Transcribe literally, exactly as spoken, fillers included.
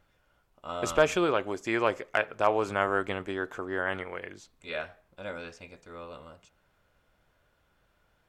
Um, Especially, like, with you, like, I, that was never going to be your career anyways. Yeah, I didn't really think it through all that much.